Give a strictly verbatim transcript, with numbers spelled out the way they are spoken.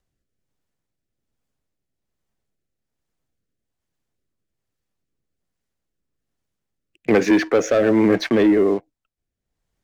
Mas diz que passaram momentos meio